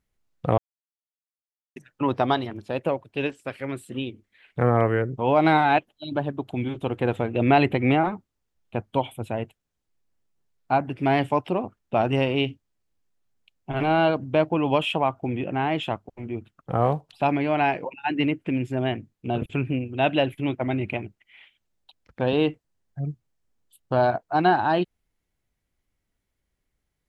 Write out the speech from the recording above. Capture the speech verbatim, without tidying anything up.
اه. ألفين وتمانية من ساعتها، وكنت لسه خمس سنين. يا نهار ابيض. هو انا عارف إن انا بحب الكمبيوتر كده، فجمع لي تجميعة كانت تحفة ساعتها. قعدت معايا فترة بعدها ايه، انا باكل وبشرب على الكمبيوتر، انا عايش على الكمبيوتر. اه. بس ما جه وانا وانا عندي نت من زمان، من ألفين، من قبل ألفين وتمانية كمان. فايه، حلو. فانا عايش